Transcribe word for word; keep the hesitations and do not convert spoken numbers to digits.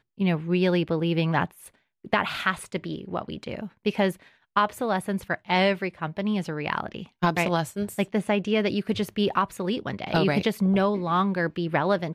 you know, really believing that's that has to be what we do, because obsolescence for every company is a reality. Obsolescence? Right? Like this idea that you could just be obsolete one day. Oh, you right. could just no longer be relevant